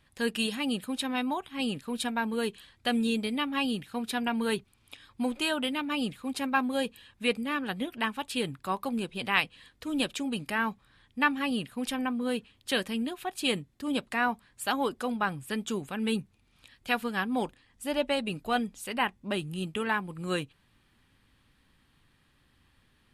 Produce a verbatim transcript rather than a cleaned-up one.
thời kỳ hai nghìn không trăm hai mươi mốt đến hai nghìn không trăm ba mươi, tầm nhìn đến năm hai nghìn không trăm năm mươi. Mục tiêu đến năm hai nghìn không trăm ba mươi, Việt Nam là nước đang phát triển, có công nghiệp hiện đại, thu nhập trung bình cao. Năm hai nghìn không trăm năm mươi, trở thành nước phát triển, thu nhập cao, xã hội công bằng, dân chủ, văn minh. Theo phương án một, giê đê pê bình quân sẽ đạt bảy nghìn đô la một người.